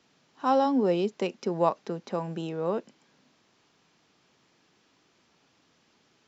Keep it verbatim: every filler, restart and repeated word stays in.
How Long Will IT Take to Walk to Thong Bee Road